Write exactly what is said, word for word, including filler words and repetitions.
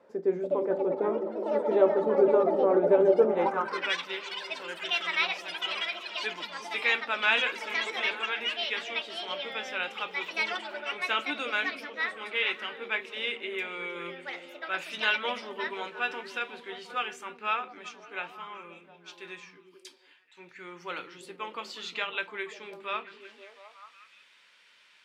C'était juste en quatre tomes, parce que j'ai l'impression que le, tome, enfin, le dernier tome, il a été un peu vagué. Mais bon, c'était quand même pas mal. C'est juste qu'il y a pas mal d'explications qui sont un peu passées à la trappe, je trouve. Donc c'est un peu dommage. Je trouve que ce manga, il a été un peu bâclé. Et euh, bah, finalement, je ne le recommande pas tant que ça, parce que l'histoire est sympa, mais je trouve que la fin, euh, j'étais déçue. Donc euh, voilà, je sais pas encore si je garde la collection ou pas.